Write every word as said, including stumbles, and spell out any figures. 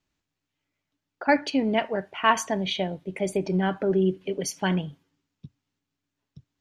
Cartoon Network passed on the show because they did not believe it was funny.